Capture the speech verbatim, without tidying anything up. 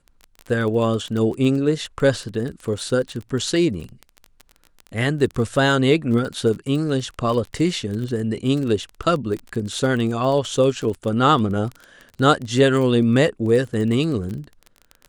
There was no English precedent for such a proceeding, and the profound ignorance of English politicians and the English public concerning all social phenomena not generally met with in England